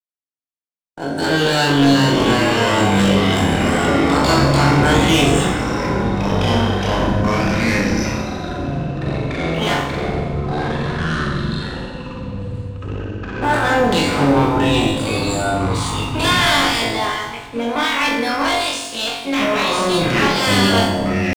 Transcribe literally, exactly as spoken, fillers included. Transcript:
لا لا احنا ما عندنا ولا شيء، احنا عايشين على